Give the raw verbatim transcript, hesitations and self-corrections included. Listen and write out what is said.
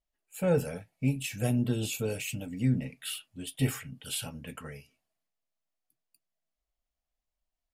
Further, each vendor's version of Unix was different to some degree.